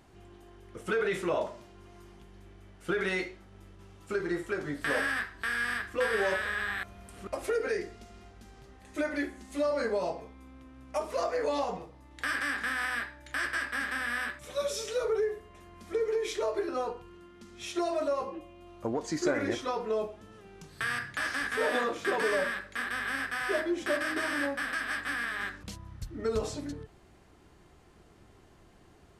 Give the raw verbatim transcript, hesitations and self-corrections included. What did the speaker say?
Flippity flop. Flippity. Flippity flippity flop. Floppy wop. A flippity. Flippity floppy wop. A floppy wop. Flippity. Flippity sloppy lop. Slobber lop. Oh, what's he saying? Flippity slob lop. Slobber slobber lop. Floppy slobber lop. Philosophy.